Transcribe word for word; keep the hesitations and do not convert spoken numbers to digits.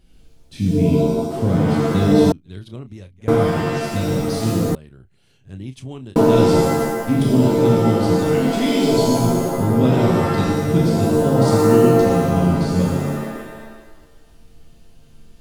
to be crushed into. There's going to be a guy sooner or later. And each one that does it, each one that comes and says, Jesus, or whatever, that puts the false anointing on himself.